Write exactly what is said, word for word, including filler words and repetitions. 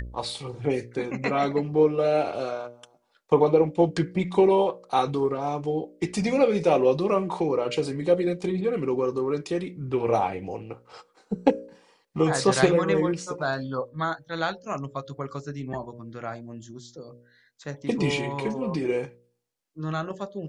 Assolutamente, Dragon Ball, eh, poi quando ero un po' più piccolo adoravo, e ti dico la verità, lo adoro ancora, cioè se mi capita in televisione me lo guardo volentieri, Doraemon. Non Eh, so se l'hai Doraemon è mai molto visto. bello, ma tra l'altro hanno fatto qualcosa di nuovo con Doraemon, giusto? Cioè, Che dici? Che vuol tipo, dire? non hanno fatto un